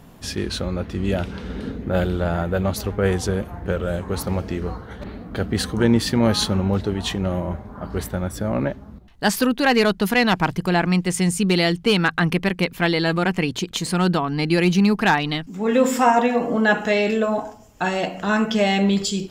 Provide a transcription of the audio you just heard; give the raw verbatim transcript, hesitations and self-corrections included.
Sì, sono andati via dal, dal nostro paese per questo motivo. Capisco benissimo e sono molto vicino a questa nazione. La struttura di Rottofreno è particolarmente sensibile al tema, anche perché fra le lavoratrici ci sono donne di origini ucraine. Voglio fare un appello anche ai amici